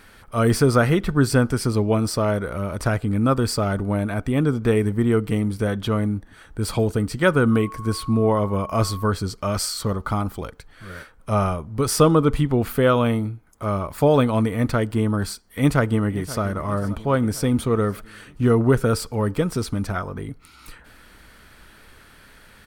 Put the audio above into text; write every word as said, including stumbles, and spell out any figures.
Uh, he says, I hate to present this as a one side uh, attacking another side when at the end of the day, the video games that join this whole thing together make this more of a us versus us sort of conflict. Right. Uh, but some of the people failing, uh, falling on the anti-gamers, anti-Gamergate side are employing the same sort of you're with us or against us mentality.